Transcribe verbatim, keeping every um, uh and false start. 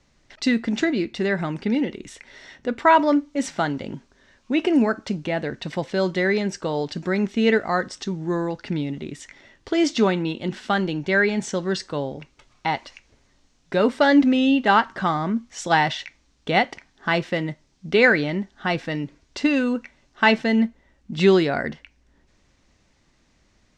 to contribute to their home communities. The problem is funding. We can work together to fulfill Darien's goal to bring theater arts to rural communities. Please join me in funding Darien Silver's goal at gofundme.com slash get hyphen Darien hyphen two hyphen Juilliard.